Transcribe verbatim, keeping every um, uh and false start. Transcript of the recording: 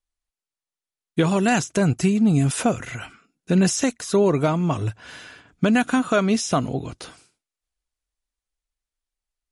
Jag har läst den tidningen förr. Den är sex år gammal, men jag kanske har missat något.